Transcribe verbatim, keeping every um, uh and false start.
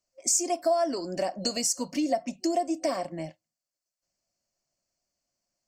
Si recò a Londra, dove scoprì la pittura di Turner.